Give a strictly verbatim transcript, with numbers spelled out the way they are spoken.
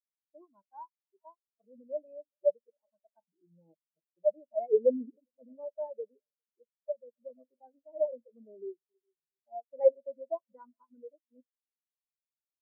itu maka kita perlu menulis. Jadi kita akan tetap diingat. Jadi saya ingin mengata, jadi itu adalah sebuah motivasi saya untuk menulis. Uh, selain itu juga dampak menulis